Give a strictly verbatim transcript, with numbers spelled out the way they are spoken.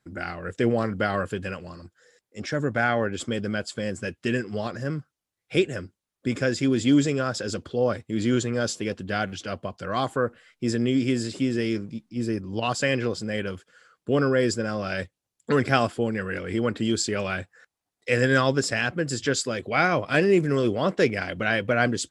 Bauer, if they wanted Bauer, if they didn't want him. And Trevor Bauer just made the Mets fans that didn't want him hate him because he was using us as a ploy. He was using us to get the Dodgers to up up their offer. He's a new, he's, he's a, he's a Los Angeles native, born and raised in L A or in California, really. He went to U C L A. And then all this happens. It's just like, wow, I didn't even really want the guy, but I, but I'm just